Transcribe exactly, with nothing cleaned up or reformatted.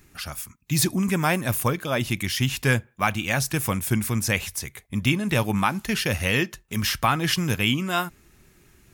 schaffen. Diese ungemein erfolgreiche Geschichte war die erste von fünfundsechzig, in denen der romantische Held im spanischen Reina